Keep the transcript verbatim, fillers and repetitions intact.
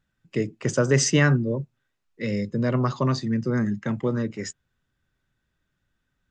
que, que estás deseando eh, tener más conocimientos en el campo en el que